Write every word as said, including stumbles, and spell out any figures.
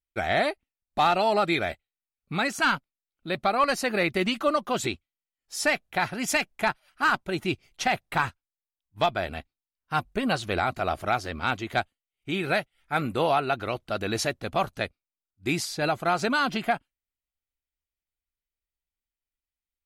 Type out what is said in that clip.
Eh? Parola di re. Maestà, le parole segrete dicono così. Secca, risecca, apriti, cecca. Va bene. Appena svelata la frase magica, il re andò alla grotta delle sette porte, disse la frase magica